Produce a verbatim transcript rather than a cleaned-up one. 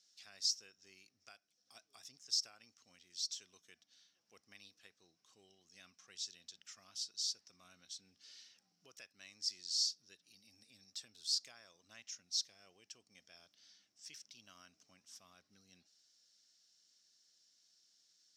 case. The, the, but I, I think the starting point is to look at what many people call the unprecedented crisis at the moment. And what that means is that in, in, in terms of scale, nature and scale, we're talking about fifty-nine point five million